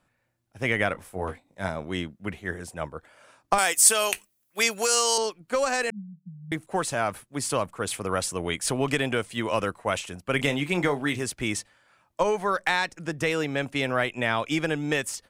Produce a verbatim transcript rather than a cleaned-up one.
I think I got it before uh, we would hear his number. All right, so we will go ahead and we, of course, have we still have Chris for the rest of the week, so we'll get into a few other questions. But again, you can go read his piece over at the Daily Memphian right now, even amidst